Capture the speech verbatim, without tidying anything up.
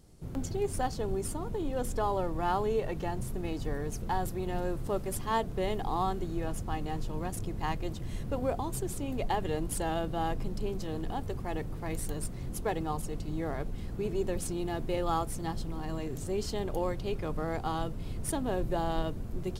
In today's session, we saw the U S dollar rally against the majors. As we know, focus had been on the U S financial rescue package, but we're also seeing evidence of uh, contagion of the credit crisis spreading also to Europe. We've either seen uh, bailouts, nationalization, or takeover of some of uh, the key